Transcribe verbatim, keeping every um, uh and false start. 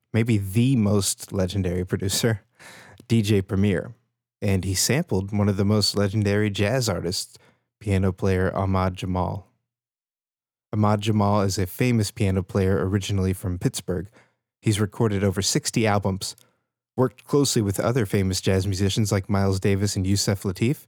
maybe the most legendary producer, D J Premier. And he sampled one of the most legendary jazz artists, piano player Ahmad Jamal. Ahmad Jamal is a famous piano player originally from Pittsburgh. He's recorded over sixty albums, worked closely with other famous jazz musicians like Miles Davis and Yusef Lateef,